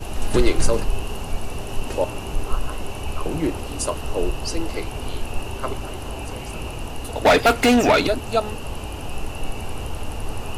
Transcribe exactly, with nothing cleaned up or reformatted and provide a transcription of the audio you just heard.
歡迎收聽九月二十號星期二，為北京唯一音